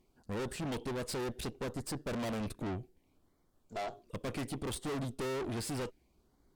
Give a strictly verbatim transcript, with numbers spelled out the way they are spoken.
Nejlepší motivace je předplatit si permanentku. No. A pak je ti prostě líto, že si za